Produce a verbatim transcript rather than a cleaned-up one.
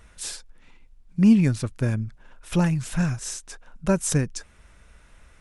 Millions of them, flying fast. That's it.